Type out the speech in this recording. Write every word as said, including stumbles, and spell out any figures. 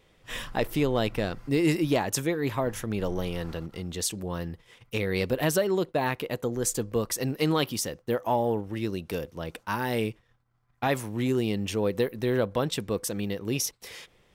I feel like, uh, it, yeah, it's very hard for me to land in, in just one area. But as I look back at the list of books, and, and like you said, they're all really good. Like I, I've really enjoyed. There, there are a bunch of books. I mean, at least